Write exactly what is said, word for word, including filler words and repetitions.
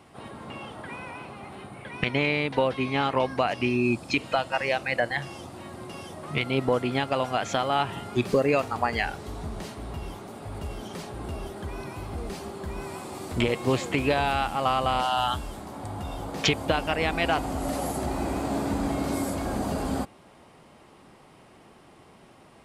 Ini bodinya rombak di Cipta Karya Medan ya. Ini bodinya kalau nggak salah Hyperion namanya. Jet Bus tiga ala-ala Cipta Karya Medan.